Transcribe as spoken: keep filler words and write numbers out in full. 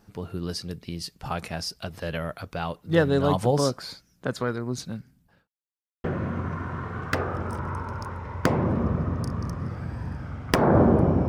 people who listen to these podcasts that are about yeah, the they novels. Like the books. That's why they're listening.